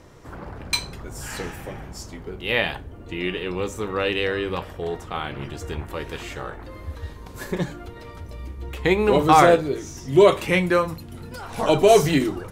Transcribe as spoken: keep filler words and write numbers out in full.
It's so fucking stupid. Yeah, dude, it was the right area the whole time. You just didn't fight the shark. Kingdom Hearts. Look, Kingdom Hearts. Above you.